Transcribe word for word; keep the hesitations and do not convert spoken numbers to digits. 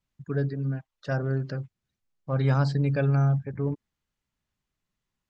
पूरे दिन में चार बजे तक। और यहाँ से निकलना फिर रूम।